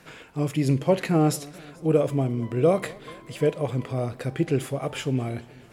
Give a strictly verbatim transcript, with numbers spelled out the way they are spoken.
auf diesem Podcast oder auf meinem Blog. Ich werde auch ein paar Kapitel vorab schon mal